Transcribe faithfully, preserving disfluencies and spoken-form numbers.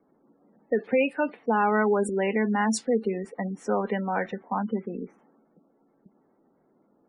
The pre-cooked flour was later mass-produced and sold in larger quantities.